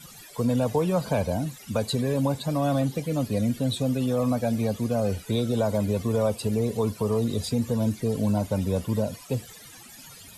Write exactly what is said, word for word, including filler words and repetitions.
Con el apoyo a Jara, Bachelet demuestra nuevamente que no tiene intención de llevar una candidatura, desde que la candidatura de Bachelet hoy por hoy es simplemente una candidatura test.